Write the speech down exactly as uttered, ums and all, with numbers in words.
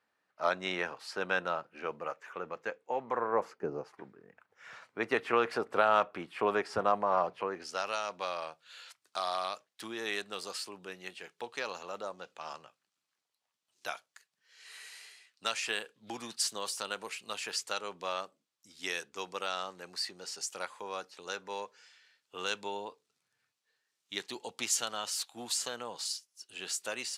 ani jeho semena žobrat chleba. To je obrovské zaslúbenie. Viete, člověk se trápí, člověk se namáhá, člověk zarábá a tu je jedno zaslúbenie, že pokiaľ hledáme Pána, tak naše budúcnosť nebo naše staroba je dobrá, nemusíme se strachovat, lebo, lebo je tu opísaná skúsenosť, že starý